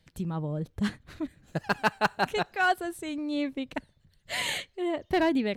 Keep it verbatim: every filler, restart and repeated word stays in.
L'ultima volta. Che cosa significa? Eh, però è divertente.